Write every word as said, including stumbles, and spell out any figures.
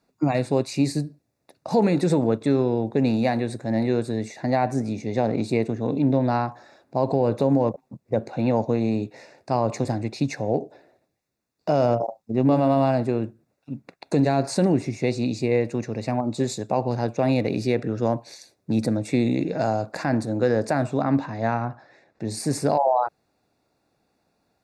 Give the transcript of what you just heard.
来说，其实后面就是我就跟你一样，就是可能就是参加自己学校的一些足球运动啦，包括周末的朋友会到球场去踢球，呃，我就慢慢慢慢的就嗯更加深入去学习一些足球的相关知识，包括它专业的一些，比如说你怎么去呃看整个的战术安排啊，比如四十二啊。